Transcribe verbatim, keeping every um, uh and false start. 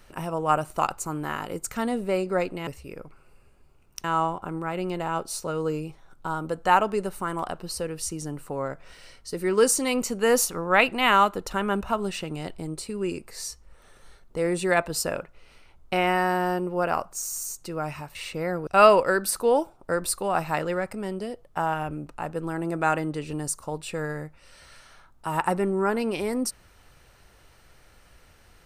I have a lot of thoughts on that. It's kind of vague right now with you. Now I'm writing it out slowly, um, but that'll be the final episode of season four. So if you're listening to this right now, at the time I'm publishing it, in two weeks, there's your episode. And what else do I have to share with? Oh, Herb School. Herb School, I highly recommend it. Um, I've been learning about indigenous culture. Uh, I've been running into